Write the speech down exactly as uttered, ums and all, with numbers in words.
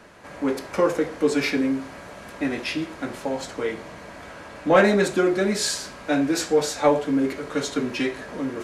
with perfect positioning in a cheap and fast way. My name is Dirk Dennis, and this was how to make a custom jig on your